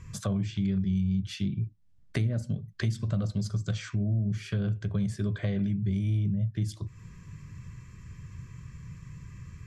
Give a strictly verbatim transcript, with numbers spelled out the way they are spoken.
nostalgia ali de ter, as, ter escutado as músicas da Xuxa, ter conhecido o K L B, né? Ter escutado